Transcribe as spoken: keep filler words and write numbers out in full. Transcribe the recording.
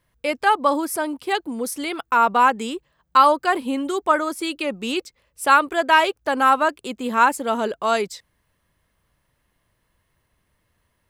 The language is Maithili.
एतय बहुसंख्यक मुस्लिम आबादी आ ओकर हिन्दू पड़ोसी के बीच साम्प्रदायिक तनावक इतिहास रहल अछि।